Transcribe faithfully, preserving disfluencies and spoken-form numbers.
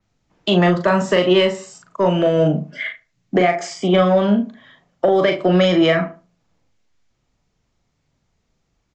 y me gustan series como de acción o de comedia.